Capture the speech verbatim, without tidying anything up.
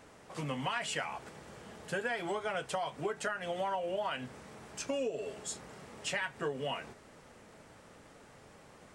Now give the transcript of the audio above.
Welcome to my shop. Today we're going to talk Woodturning one oh one Tools, Chapter one.